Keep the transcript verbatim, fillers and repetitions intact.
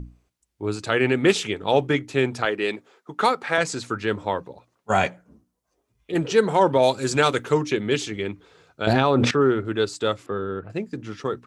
was a tight end at Michigan, all Big Ten tight end, who caught passes for Jim Harbaugh. Right. And Jim Harbaugh is now the coach at Michigan. Uh, Alan True, who does stuff for, I think, the Detroit